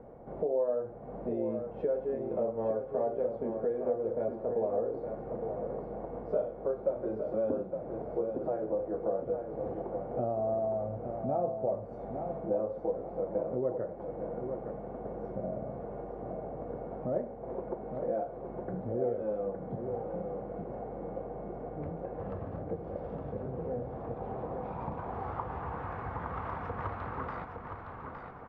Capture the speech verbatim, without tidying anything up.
for the judging of our projects we've created over the past couple hours. So, first up is, uh, what's the title of your project? Uh, Now Sports. Now Sports, okay. The Worker. So, all right? Yeah. Yeah. Now,